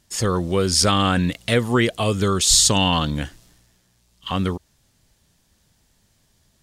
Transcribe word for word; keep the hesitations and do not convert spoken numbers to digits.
was on every other song on the